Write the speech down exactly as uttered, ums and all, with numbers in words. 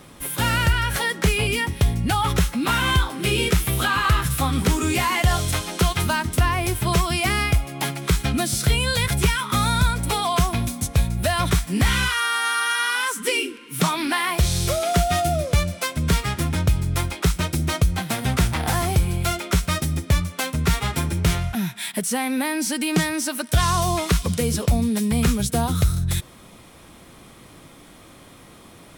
Vragen die je normaal niet vraagt. Van hoe doe jij dat? Tot waar twijfel jij? Misschien ligt jouw antwoord wel naast die van mij. Het zijn mensen die mensen vertrouwen op deze ondernemersdag.